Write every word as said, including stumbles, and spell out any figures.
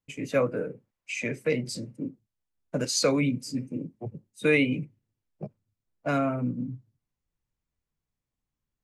学校的学费制度，它的收益制度，所以，嗯，